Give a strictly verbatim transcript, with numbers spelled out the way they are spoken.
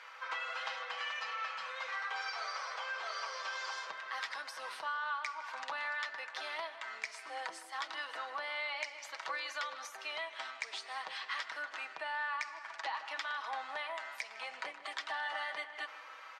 I've come so far from where I began. It's the sound of the waves, the breeze on the skin. Wish that I could be back, back in my homeland, singing da da da da da.